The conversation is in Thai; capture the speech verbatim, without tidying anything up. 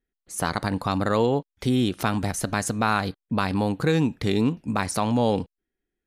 สารพันความรู้ที่ฟังแบบสบายๆบ่ายโมงครึ่งถึงบ่ายสองโมง